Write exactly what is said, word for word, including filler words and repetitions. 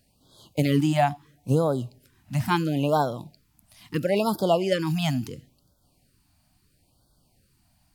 en el día de hoy, dejando un legado. El problema es que la vida nos miente.